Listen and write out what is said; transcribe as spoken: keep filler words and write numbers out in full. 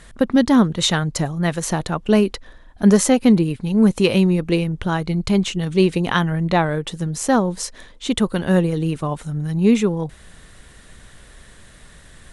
but Madame de Chantelle never sat up late, and the second evening, with the amiably implied intention of leaving Anna and Darrow to themselves, she took an earlier leave of them than usual.